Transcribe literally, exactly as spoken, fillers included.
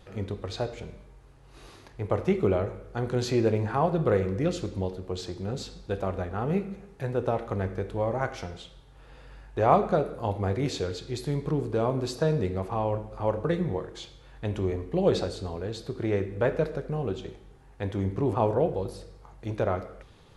into perception. In particular, I'm considering how the brain deals with multiple signals that are dynamic and that are connected to our actions. The outcome of my research is to improve the understanding of how our brain works and to employ such knowledge to create better technology and to improve how robots interact.